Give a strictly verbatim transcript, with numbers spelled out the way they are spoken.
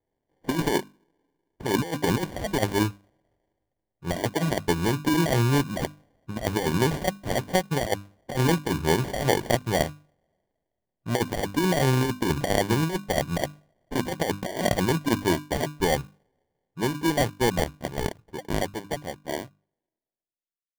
Thú vị, thủ đô của nước Pháp là gì? Mã có hạ tầng những kỹ năng như bậc mà về nước Pháp khá khác nhau trong những tình huống xã hội khác nhau. Một vài kỹ năng như tìm ra những nước tạm bậc thì có thể trả lại những chi phí tác quyền. Những kỹ năng cơ bản